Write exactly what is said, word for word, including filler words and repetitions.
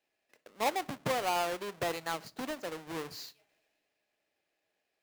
normal people are already bad enough, students are the worst.